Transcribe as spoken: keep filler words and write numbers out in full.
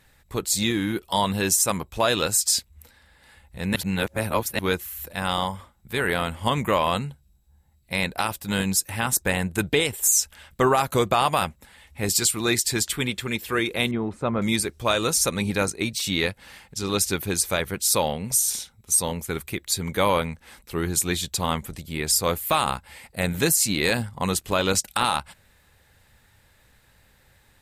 puts you on his summer playlist, and that's with our very own homegrown and afternoons house band, The Beths. Barack Obama has just released his twenty twenty-three annual summer music playlist, something he does each year. It's a list of his favourite songs, the songs that have kept him going through his leisure time for the year so far. And this year on his playlist are